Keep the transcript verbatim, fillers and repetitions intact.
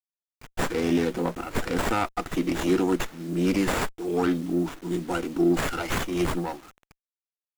Цель этого процесса – активизировать в мире столь густую борьбу с расизмом.